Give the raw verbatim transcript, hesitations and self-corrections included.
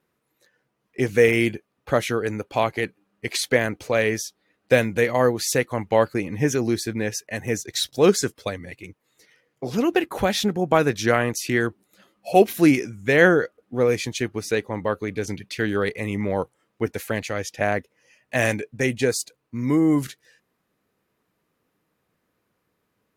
evade pressure in the pocket, expand plays than they are with Saquon Barkley and his elusiveness and his explosive playmaking. A little bit questionable by the Giants here. Hopefully their relationship with Saquon Barkley doesn't deteriorate anymore with the franchise tag, and they just moved